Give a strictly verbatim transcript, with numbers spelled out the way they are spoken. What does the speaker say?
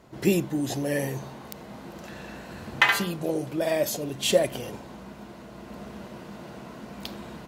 Peoples, man. T-Bone Blast on the check-in.